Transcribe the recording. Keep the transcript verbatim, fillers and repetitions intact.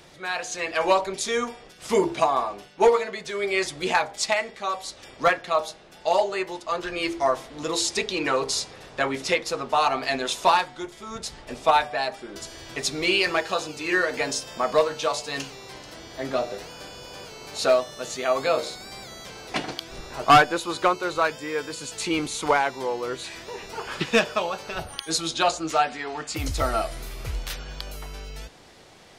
It's Madison, and welcome to Food Pong. What we're going to be doing is we have ten cups, red cups, all labeled underneath our little sticky notes that we've taped to the bottom, and there's five good foods and five bad foods. It's me and my cousin Dieter against my brother Justin and Gunther. So, let's see how it goes. Alright, this was Gunther's idea. This is Team Swag Rollers. This was Justin's idea. We're Team Turn Up.